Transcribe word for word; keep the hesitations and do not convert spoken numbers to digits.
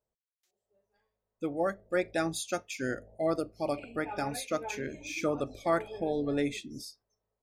The work breakdown structure or the product breakdown structure show the part-whole relations.